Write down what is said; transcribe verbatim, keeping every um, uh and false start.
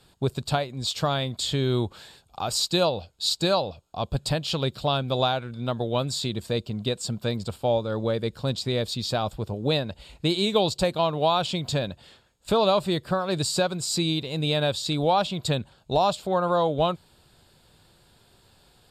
with the Titans trying to uh, still, still uh, potentially climb the ladder to number one seed if they can get some things to fall their way. They clinch the A F C South with a win. The Eagles take on Washington. Philadelphia currently the seventh seed in the N F C. Washington lost four in a row, won